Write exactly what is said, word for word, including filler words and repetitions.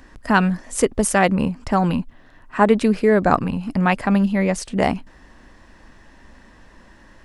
Come, sit beside me, tell me, how did you hear about me and my coming here yesterday?